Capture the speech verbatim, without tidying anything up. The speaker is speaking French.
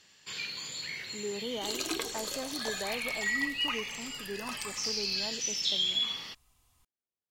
Le real a servi de base à l'unité de compte de l'Empire colonial espagnol.